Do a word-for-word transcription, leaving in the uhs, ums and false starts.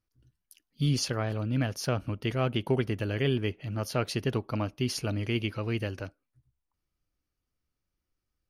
Iisrael on nimelt saatnud Iraagi kurdidele relvi, et nad saaksid edukamalt islamiriigiga võidelda.